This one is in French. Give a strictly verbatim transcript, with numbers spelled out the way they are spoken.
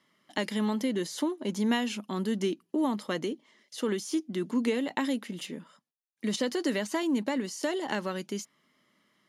agrémenté de sons et d'images en deux D ou en trois D, sur le site de Google Agriculture. Le château de Versailles n'est pas le seul à avoir été